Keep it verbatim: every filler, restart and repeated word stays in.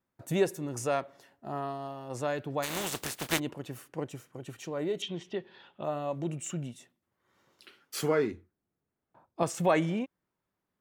ответственных за, за эту войну, за преступления против, против, против человечности, будут судить. Свои? А свои.